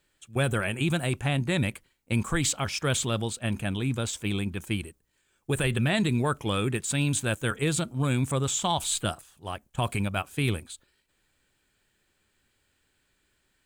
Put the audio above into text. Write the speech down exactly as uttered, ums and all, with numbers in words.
weather, and even a pandemic increase our stress levels and can leave us feeling defeated. With a demanding workload, it seems that there isn't room for the soft stuff, like talking about feelings.